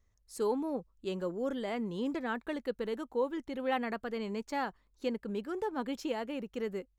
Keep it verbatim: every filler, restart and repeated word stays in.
சோமு, எங்க ஊர்ல நீண்ட நாட்களுக்குப் பிறகு கோவில் திருவிழா நடப்பதை நினைச்சா எனக்கு மிகுந்த மகிழ்ச்சியாக இருக்கிறது.